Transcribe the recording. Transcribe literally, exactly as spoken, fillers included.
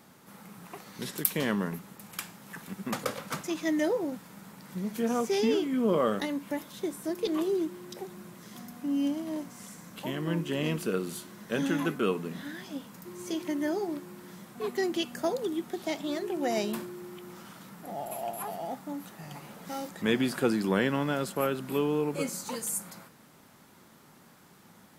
Mister Cameron. Say hello. Look at how Say, cute you are. I'm precious. Look at me. Yes. Cameron James has entered the building. Hi. Say hello. You're going to get cold. You put that hand away. Oh, okay. okay. Maybe it's because he's laying on that. That's why it's blue a little bit. It's just...